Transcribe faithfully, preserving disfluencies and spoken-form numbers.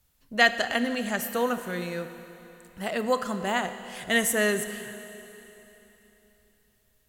that the enemy has stolen from you, that it will come back. And it says,